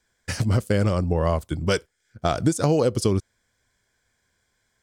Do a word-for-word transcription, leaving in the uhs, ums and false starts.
have my fan on more often. But uh, this whole episode is